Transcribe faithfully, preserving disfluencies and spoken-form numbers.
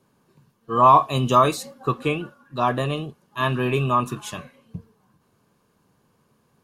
Raw enjoys cooking, gardening and reading non-fiction.